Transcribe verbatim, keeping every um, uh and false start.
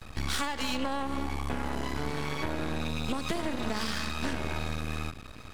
針も持てるんだ。